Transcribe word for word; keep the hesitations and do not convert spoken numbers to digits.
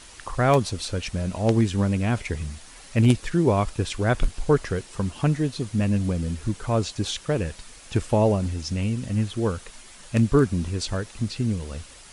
crowds of such men always running after him, and he threw off this rapid portrait from hundreds of men and women who caused discredit to fall on his name and his work, and burdened his heart continually.